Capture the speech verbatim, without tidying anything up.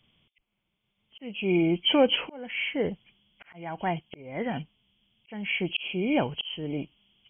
自己做错了事，还要怪别人，真是岂有此理。